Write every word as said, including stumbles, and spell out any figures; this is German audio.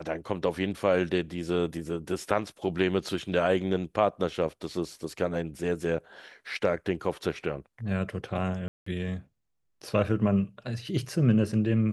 Dann kommt auf jeden Fall der, diese, diese Distanzprobleme zwischen der eigenen Partnerschaft. Das ist, das kann einen sehr, sehr stark den Kopf zerstören. Ja, total. Irgendwie zweifelt man, also ich, ich zumindest in dem